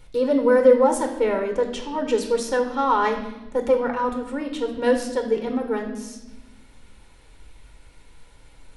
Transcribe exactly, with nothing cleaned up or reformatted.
Even where there was a ferry, the charges were so high that they were out of reach of most of the immigrants.